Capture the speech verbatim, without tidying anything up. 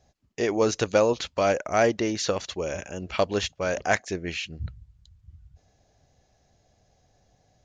It was developed by I D Software and published by Activision.